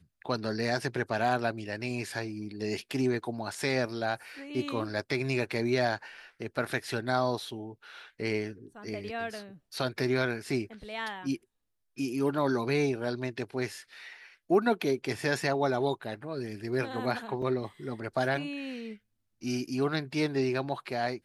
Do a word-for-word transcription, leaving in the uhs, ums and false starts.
cuando le hace preparar la milanesa y le describe cómo hacerla y con Sí, la técnica que había eh, perfeccionado su, eh, su eh, anterior su, su anterior, sí, empleada. y, y uno lo ve y realmente pues uno que, que se hace agua a la boca, ¿no? De, de ver nomás cómo lo, lo preparan Sí, y, y uno entiende, digamos, que hay,